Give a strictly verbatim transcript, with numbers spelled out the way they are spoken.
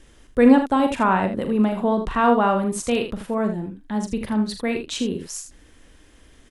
Bring up thy tribe, that we may hold powwow in state before them, as becomes great chiefs.